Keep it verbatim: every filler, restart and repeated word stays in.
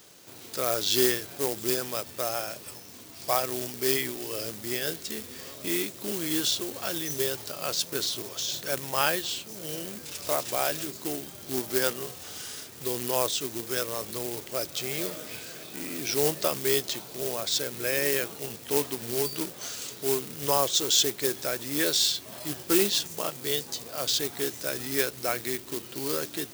trazer problema para, para o meio ambiente e, com isso, alimenta as pessoas. É mais um trabalho que o governo do nosso governador Ratinho, e juntamente com a Assembleia, com todo mundo, o, nossas secretarias e principalmente a Secretaria da Agricultura, que